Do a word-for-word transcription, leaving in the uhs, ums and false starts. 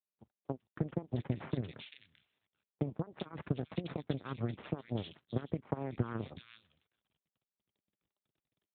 Control two. In contrast to the two-second average short wave, rapid-fire dialogue.